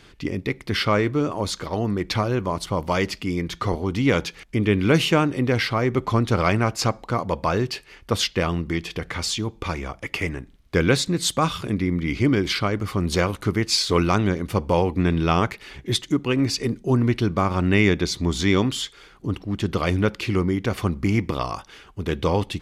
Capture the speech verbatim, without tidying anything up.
Die entdeckte Scheibe aus grauem Metall war zwar weitgehend korrodiert, in den Löchern in der Scheibe konnte Rainer Zapka aber bald das Sternbild der Kassiopeia erkennen. Der Lößnitzbach, in dem die Himmelsscheibe von Serkowitz so lange im Verborgenen lag, ist übrigens in unmittelbarer Nähe des Museums und gute dreihundert Kilometer von Bebra und der dortigen